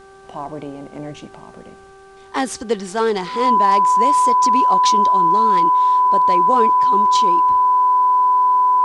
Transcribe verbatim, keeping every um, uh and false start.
poverty and energy poverty. As for the designer handbags, they're set to be auctioned online, but they won't come cheap.